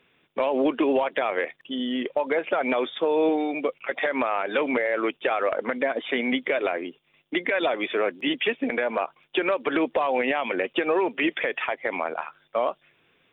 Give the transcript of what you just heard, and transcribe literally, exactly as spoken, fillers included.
နော်ဝူတူဝါတာပဲဒီဩဂတ်စ်လနောက်ဆုံးအထက်မှာလုံမယ်လို့ကြတော့အမှန်တန်အချိန်နိကတ်လာပြီနိကတ်လာပြီဆိုတော့ဒီဖြစ်စဉ်ထဲမှာကျွန်တော်ဘယ်လိုပါဝင်ရမလဲကျွန်တော်တို့ဘေးဖယ်ထားခဲ့မှာလားနော်